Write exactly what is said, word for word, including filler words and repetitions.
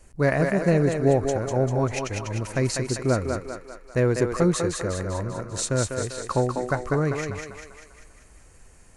Wherever there is water or moisture on the face of the globe, there is a process going on at the surface called evaporation.